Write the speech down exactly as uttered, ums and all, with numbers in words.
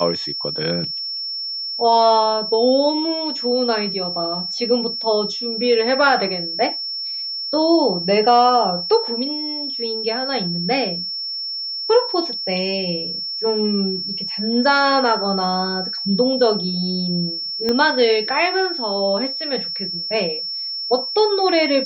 나올 수 있거든. 와, 너무 좋은 아이디어다. 지금부터 준비를 해봐야 되겠는데? 또 내가 또 고민 중인 게 하나 있는데, 프로포즈 때 좀 이렇게 잔잔하거나 감동적인 음악을 깔면서 했으면 좋겠는데, 어떤 노래를